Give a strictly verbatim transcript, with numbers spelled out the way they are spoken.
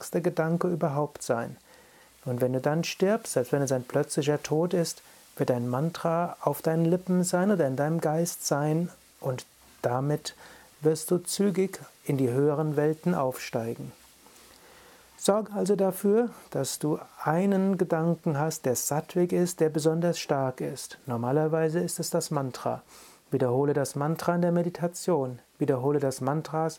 stärkste Gedanke überhaupt sein. Und wenn du dann stirbst, als wenn es ein plötzlicher Tod ist, wird ein Mantra auf deinen Lippen sein oder in deinem Geist sein und damit wirst du zügig in die höheren Welten aufsteigen. Sorge also dafür, dass du einen Gedanken hast, der sattvik ist, der besonders stark ist. Normalerweise ist es das Mantra. Wiederhole das Mantra in der Meditation. Wiederhole das Mantras